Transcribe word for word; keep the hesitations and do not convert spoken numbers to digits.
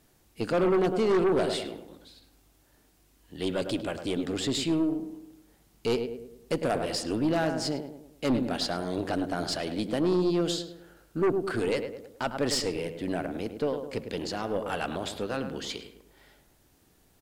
E cara ao monasterio de Rugasio, leiva aquí partía en procesión, e, e través do vilatge, em passant en cantant ai litanios, lo curet ha perseguit un armeto che pensava alla mostra dal Bussier.